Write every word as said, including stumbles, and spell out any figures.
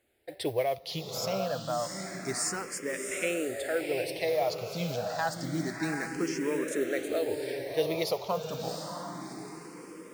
To what I keep saying about, it sucks that pain, turbulence, chaos, confusion has to be the thing that pushes you over to the next level, because we get so comfortable.